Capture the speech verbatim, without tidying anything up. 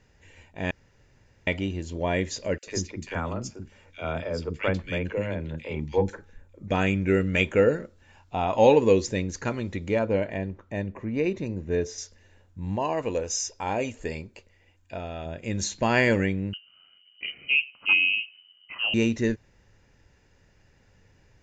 And Maggie, his wife's artistic talents uh, as a printmaker and a book binder maker, uh, all of those things coming together and, and creating this marvelous, I think, uh, inspiring, creative